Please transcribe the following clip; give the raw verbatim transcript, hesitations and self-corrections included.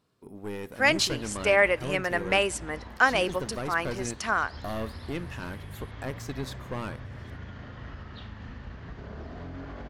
with Frenchie stared at him in amazement, unable to find his tongue. Of Impact for Exodus Crime.